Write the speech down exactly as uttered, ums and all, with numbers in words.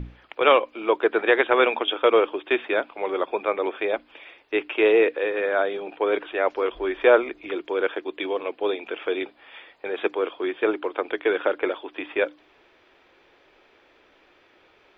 Bueno, lo que tendría que saber un consejero de justicia, como el de la Junta de Andalucía, es que eh, hay un poder que se llama Poder Judicial y el Poder Ejecutivo no puede interferir en ese Poder Judicial y por tanto hay que dejar que la justicia